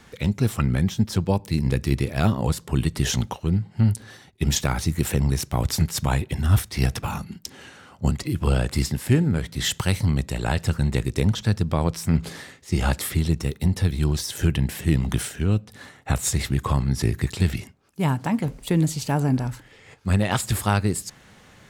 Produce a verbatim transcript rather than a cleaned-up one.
Enkel von Menschen zu Wort, die in der D D R aus politischen Gründen im Stasi-Gefängnis Bautzen zwei inhaftiert waren. Und über diesen Film möchte ich sprechen mit der Leiterin der Gedenkstätte Bautzen. Sie hat viele der Interviews für den Film geführt. Herzlich willkommen, Silke Klevin. Ja, danke. Schön, dass ich da sein darf. Meine erste Frage ist,